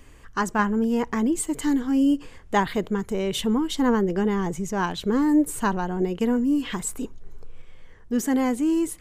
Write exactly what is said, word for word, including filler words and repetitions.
از برنامه انیس تنهایی در خدمت شما شنوندگان عزیز و ارجمند، سروران گرامی هستیم. دوستان عزیز،